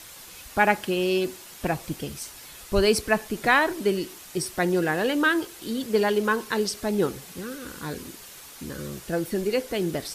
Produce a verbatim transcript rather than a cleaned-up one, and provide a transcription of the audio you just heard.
para que practiquéis. Podéis practicar del español al alemán y del alemán al español, ¿ya? Una traducción directa e inversa.